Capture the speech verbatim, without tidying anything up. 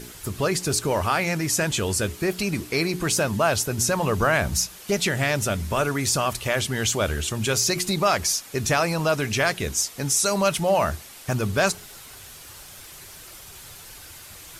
the place to score high-end essentials at fifty to eighty percent less than similar brands. Get your hands on buttery soft cashmere sweaters from just sixty bucks, Italian leather jackets, and so much more. And the best